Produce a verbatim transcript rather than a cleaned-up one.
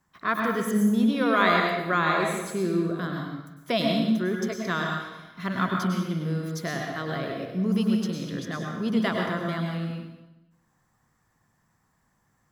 After this meteoric rise to um, fame through TikTok, I had an opportunity to move to L A, moving with teenagers. Now, we did that with our family